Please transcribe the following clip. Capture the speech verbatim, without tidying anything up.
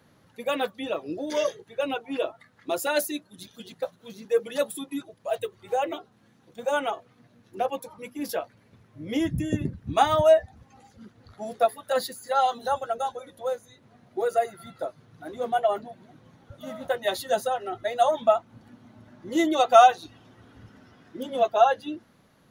Pigana bila nguo, kupigana bila masasi, kujidebria kusudi upate kupigana. Kupigana unapotumikisha miti, mawe, kutafuta silaha ngambo na ngambo ili tuwezi kuweza hii vita. Na ndio maana wa ndugu, hii vita ni shida sana na inaomba nyinyi wakaaji, nyinyi wakaaji